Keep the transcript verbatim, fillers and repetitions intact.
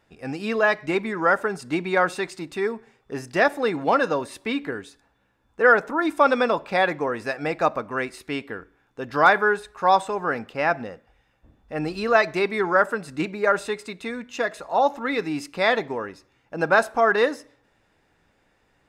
And the E L A C debut reference D B R sixty-two is definitely one of those speakers. There are three fundamental categories that make up a great speaker: the drivers, crossover, and cabinet. And the E L A C debut reference D B R sixty-two checks all three of these categories. And the best part is,